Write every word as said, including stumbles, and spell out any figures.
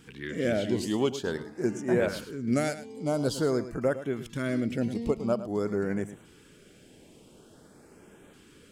You're, yeah, just, you're woodshedding. It's yeah, not not necessarily productive time in terms of putting up wood or anything.